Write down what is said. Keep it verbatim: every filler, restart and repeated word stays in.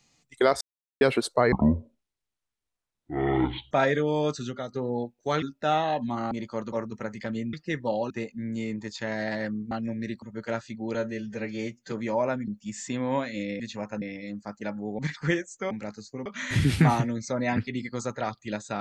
Di classe mi piace Spyro. Spyro ci ho giocato qualche volta, ma mi ricordo, ricordo praticamente che volte niente, cioè, ma non mi ricordo proprio che la figura del draghetto viola mi tantissimo e mi piaceva tanto, e infatti l'avevo per questo, ho comprato solo, ma non so neanche di che cosa tratti la saga.